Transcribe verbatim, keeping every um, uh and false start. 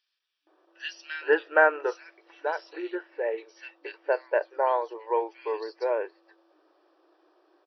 This man looks exactly the same, except that now the roles were reversed.